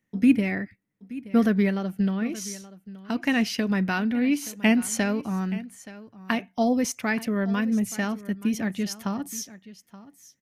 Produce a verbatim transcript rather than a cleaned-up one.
be there? Will there be a lot of noise? How can I show my boundaries? And so on. I always try to remind myself that these are just thoughts